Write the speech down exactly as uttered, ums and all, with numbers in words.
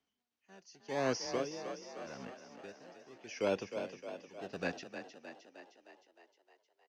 هرچی که از سایه سرمه بهتر تو که شوهر تو فرد دو تا بچه بچه بچه بچه بچه